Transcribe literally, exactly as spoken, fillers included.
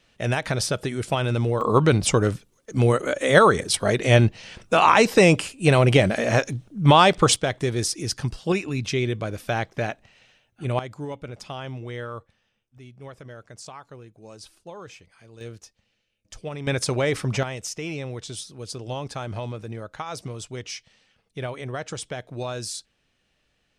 and that kind of stuff that you would find in the more urban sort of more areas, right? And I think, you know, and again, my perspective is is completely jaded by the fact that, you know, I grew up in a time where the North American Soccer League was flourishing. I lived twenty minutes away from Giant Stadium, which is was the longtime home of the New York Cosmos, which, you know, in retrospect was